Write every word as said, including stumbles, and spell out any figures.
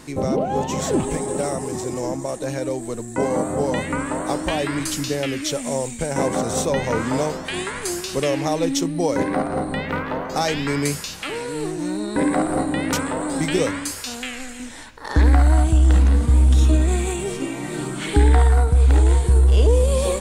I bought you some pink diamonds and all. I'm about to head over to Bora Bora. I'll probably meet you down at your um penthouse in Soho, you know? But um, holla at your boy. Aight, Mimi. Be good.